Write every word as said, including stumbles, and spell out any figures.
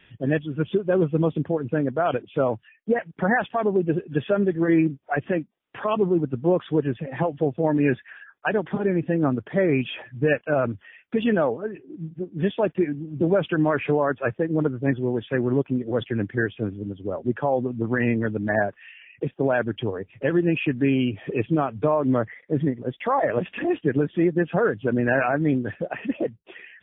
And that was the, that was the most important thing about it. So, yeah, perhaps probably to, to some degree, I think probably with the books, what is helpful for me is I don't put anything on the page that, um, because, you know, just like the, the Western martial arts, I think one of the things we always say, we're looking at Western empiricism as well. We call it the ring or the mat. It's the laboratory. Everything should be, it's not dogma. It's, let's try it. Let's test it. Let's see if this hurts. I mean, I, I mean, I had